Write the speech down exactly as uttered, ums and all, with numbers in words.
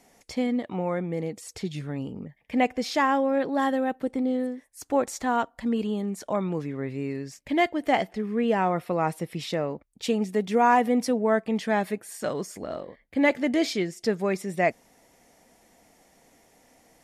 ten more minutes to dream. Connect the shower, lather up with the news, sports talk, comedians, or movie reviews. Connect with that three-hour philosophy show. Change the drive into work and traffic so slow. Connect the dishes to voices that